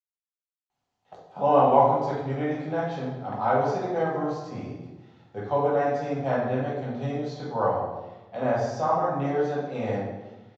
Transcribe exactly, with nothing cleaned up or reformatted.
Hello and welcome to Community Connection. I'm Iowa City Mayor Bruce Teague. The COVID nineteen pandemic continues to grow, and as summer nears an end,